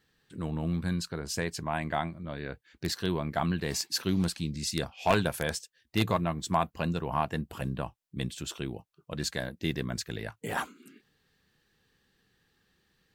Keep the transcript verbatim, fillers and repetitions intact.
Nogle unge mennesker, der sagde til mig en gang, når jeg beskriver en gammeldags skrivemaskine, de siger, hold dig fast, det er godt nok en smart printer, du har, den printer, mens du skriver. Og det, skal, det er det, man skal lære. Ja.